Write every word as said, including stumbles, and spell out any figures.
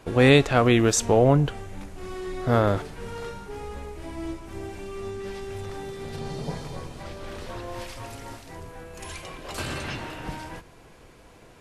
Wait, have we respawned? Huh.